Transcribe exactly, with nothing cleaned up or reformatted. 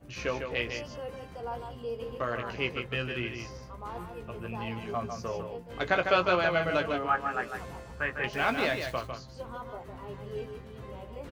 showcase for the capabilities of the new console. I kind of felt that way. I remember like when we went like PlayStation and the Xbox.